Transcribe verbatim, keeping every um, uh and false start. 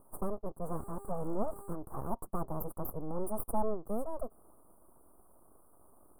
fand mit dieser Hardware nur ein Tag, da dadurch das Immunsystem gegen die